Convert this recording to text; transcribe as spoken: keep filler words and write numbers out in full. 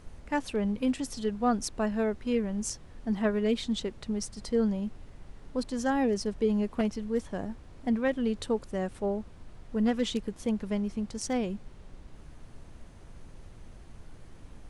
Catherine, interested at once by her appearance and her relationship to Mister Tilney, was desirous of being acquainted with her, and readily talked therefore, whenever she could think of anything to say.